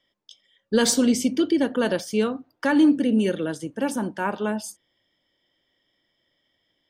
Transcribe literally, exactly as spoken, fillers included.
La sol·licitud i declaració cal imprimir-les i presentar-les